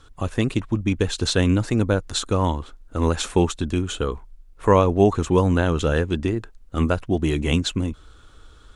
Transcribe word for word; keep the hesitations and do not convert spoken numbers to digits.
I think it would be best to say nothing about the scars, unless forced to do so, for I walk as well now as I ever did, and that will be against me.